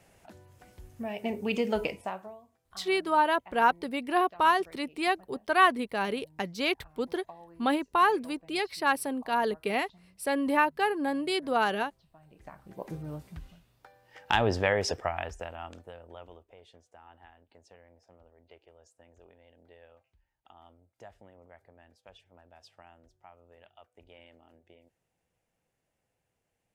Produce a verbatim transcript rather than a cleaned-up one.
Right, and we did look at several. Shri द्वारा प्राप्त विग्रहपाल तृतीयक उत्तराधिकारी आ जेठ पुत्र महिपाल द्वितीयक शासनकालकेँ संध्याकर नंदी द्वारा I was very surprised that um, the level of patience Don had, considering some of the ridiculous things that we made him do. Um, definitely would recommend, especially for my best friends, probably to up the game on being